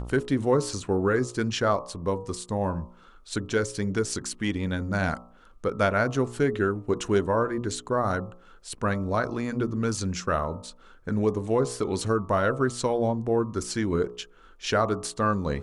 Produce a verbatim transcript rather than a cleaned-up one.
Fifty voices were raised in shouts above the storm, suggesting this expedient and that, but that agile figure, which we have already described, sprang lightly into the mizzen shrouds, and with a voice that was heard by every soul on board the Sea Witch, shouted sternly,